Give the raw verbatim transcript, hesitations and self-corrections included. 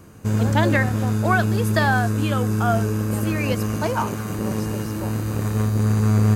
contender, or at least a, you know, a serious playoff